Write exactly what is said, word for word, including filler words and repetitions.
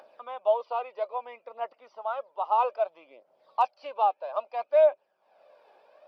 में बहुत सारी जगहों में इंटरनेट की सेवाएं बहाल कर दी गई, अच्छी बात है। हम कहते हैं